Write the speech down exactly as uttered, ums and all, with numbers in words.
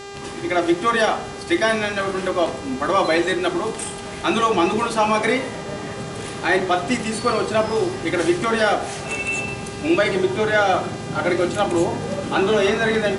ఇక్కడ Victoria stick on అనేటువంటి ఒక పడవ బయలుదేరినప్పుడు అందులో మందుగుండు సామాగ్రి ఆయన పత్తి తీసుకొని వచ్చినప్పుడు ఇక్కడ విక్టోరియా ముంబైకి విక్టోరియా అక్కడికి వచ్చినప్పుడు అందులో ఏం జరిగిందంటే